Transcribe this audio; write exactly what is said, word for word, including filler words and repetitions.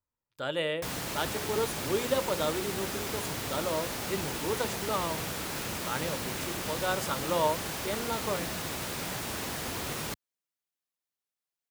जाले, ताचे परस वयल्या पदावेली नोकरी तो सोदतालो हें नकळोच आशिल्लों हांव. ताणें अपेक्षीत पगार सांगलो तेन्ना कळ्ळें.